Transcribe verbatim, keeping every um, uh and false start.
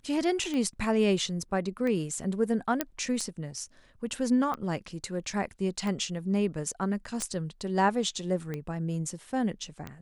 She had introduced palliations by degrees and with an unobtrusiveness which was not likely to attract the attention of neighbours unaccustomed to lavish delivery by means of furniture vans.